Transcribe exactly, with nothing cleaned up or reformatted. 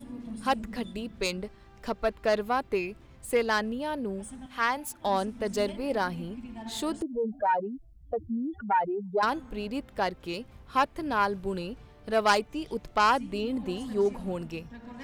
ਹੱਥਖੱਡੀ ਪਿੰਡ ਖਪਤਕਰਵਾਂ ਤੇ ਸੈਲਾਨੀਆਂ ਨੂੰ ਹੈਂਡਜ਼ ਆਨ ਤਜਰਬੇ ਰਾਹੀਂ ਸ਼ੁੱਧ ਬੁਣਕਾਰੀ ਤਕਨੀਕ ਬਾਰੇ ਗਿਆਨ ਪ੍ਰੇਰਿਤ ਕਰਕੇ ਹੱਥ ਨਾਲ ਬੁਣੇ ਰਵਾਇਤੀ ਉਤਪਾਦ ਦੇਣ ਦੇ ਯੋਗ ਹੋਣਗੇ।